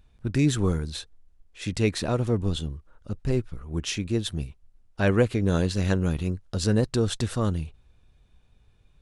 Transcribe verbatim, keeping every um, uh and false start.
With these words, she takes out of her bosom a paper which she gives me. I recognize the handwriting as Annetto Stefani.